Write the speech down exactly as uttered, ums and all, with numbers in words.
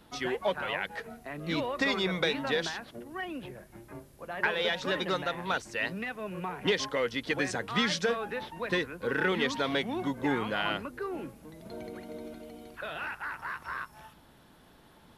Oto jak. I ty nim będziesz? Ale ja źle wyglądam w masce. Nie szkodzi, kiedy zagwiżdżę, ty runiesz na Meguguna.